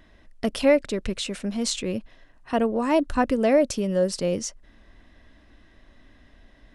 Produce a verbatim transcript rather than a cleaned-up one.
A character picture from history had a wide popularity in those days.